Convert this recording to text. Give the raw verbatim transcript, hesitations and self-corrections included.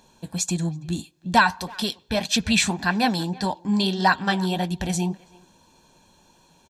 questi dubbi, dato che percepisce un cambiamento nella maniera di presentare